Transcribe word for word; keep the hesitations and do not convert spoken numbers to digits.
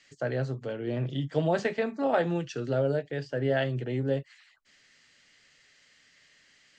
estaría súper bien. Y como ese ejemplo, hay muchos. La verdad que estaría increíble.